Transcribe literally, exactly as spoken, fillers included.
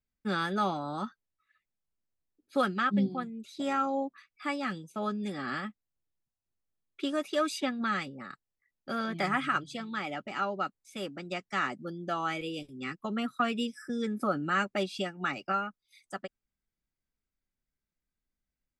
เหนือเหรอส่วนมากอืมเป็นคนเที่ยวถ้าอย่างโซนเหนือพี่ก็เที่ยวเชียงใหม่อ่ะเอออืแต่ถ้าถามเชียงใหม่มแล้วไปเอาแบบเสพบรรยากาศบนดอยอะไรอย่างเงี้ยก็ไม่ค่อยได้ขึ้นส่วนมากไปเชียงใหม่ก็